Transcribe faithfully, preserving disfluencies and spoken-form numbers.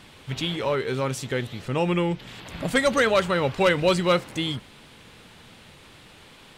The G E O is honestly going to be phenomenal. I think I pretty much made my point. Was he worth the